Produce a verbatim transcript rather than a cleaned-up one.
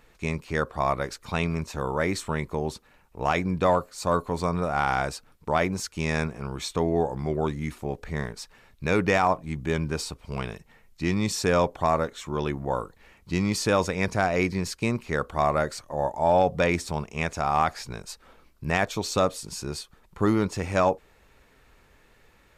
skincare products claiming to erase wrinkles, lighten dark circles under the eyes, brighten skin, and restore a more youthful appearance. No doubt you've been disappointed. Genucel products really work. Genucel's anti-aging skincare products are all based on antioxidants, natural substances proven to help